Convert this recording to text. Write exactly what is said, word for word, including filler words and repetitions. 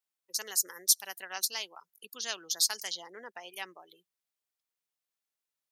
amb les mans per a treure'ls l'aigua i poseu-los a saltejar en una paella amb oli.